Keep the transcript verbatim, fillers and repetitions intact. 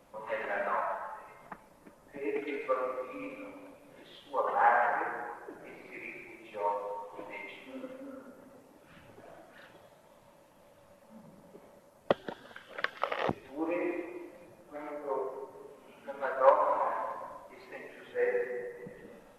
Poteva no, perché bambino di sua madre e si rifugiò in Egitto. Eppure, quando la Madonna di San Giuseppe